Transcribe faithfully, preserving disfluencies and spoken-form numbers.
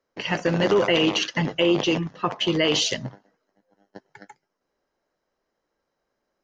It has a middle-aged and aging population.